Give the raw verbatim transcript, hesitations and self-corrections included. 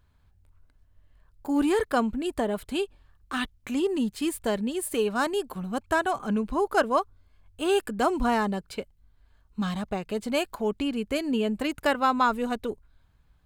Courier company તરફથી આટલી નીચી સ્તરની સેવાની ગુણવત્તાનો અનુભવ કરવો એકદમ ભયાનક છે. મારા પેકેજને ખોટી રીતે નિયંત્રિત કરવામાં આવ્યું હતું.